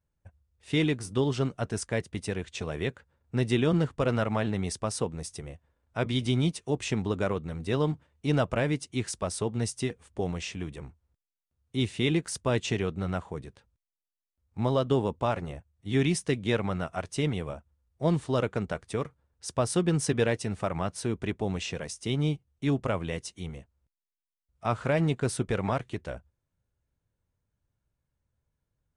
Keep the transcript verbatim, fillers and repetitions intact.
Феликс должен отыскать пятерых человек, наделенных паранормальными способностями, объединить общим благородным делом и направить их способности в помощь людям. И Феликс поочередно находит молодого парня, юриста Германа Артемьева, он флороконтактер, способен собирать информацию при помощи растений и управлять ими. Охранника супермаркета,